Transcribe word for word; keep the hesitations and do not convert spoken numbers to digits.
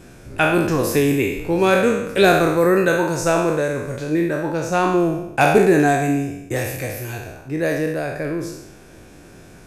abin tausayi ne. Kuma duk labarbarun da muka samu da rahotannin da muka samu abin da na gani ya fi ƙarfin haka. Gidajen da aka rusa